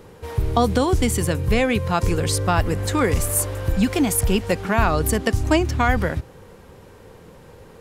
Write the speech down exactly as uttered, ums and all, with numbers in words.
Although this is a very popular spot with tourists, you can escape the crowds at the quaint harbor.